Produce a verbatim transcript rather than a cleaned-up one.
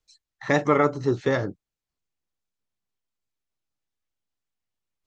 خايف من ردة الفعل.